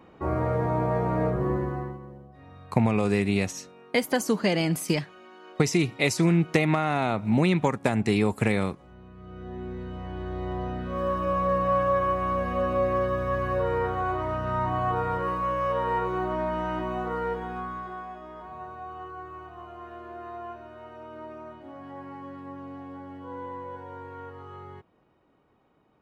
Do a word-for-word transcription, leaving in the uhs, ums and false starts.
¿Cómo lo dirías? Esta sugerencia. Pues sí, es un tema muy importante, yo creo.